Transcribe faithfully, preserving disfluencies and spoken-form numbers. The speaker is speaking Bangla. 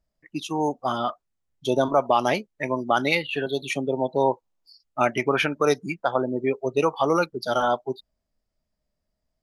কিছু আহ যদি আমরা বানাই এবং বানিয়ে সেটা যদি সুন্দর মতো ডেকোরেশন করে দিই, তাহলে মেবি ওদেরও ভালো লাগবে যারা